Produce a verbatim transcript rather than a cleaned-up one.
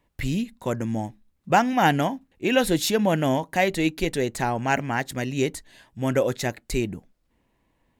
pi kod mo. Bang' mano, iloso chiemono kaeto iketo e tawo mar mach maliet mondo ochak tedo.